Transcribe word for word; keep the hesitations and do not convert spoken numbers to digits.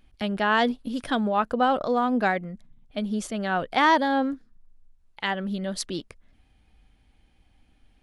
And God, he come walk about along garden, and he sing out, Adam. Adam he no speak.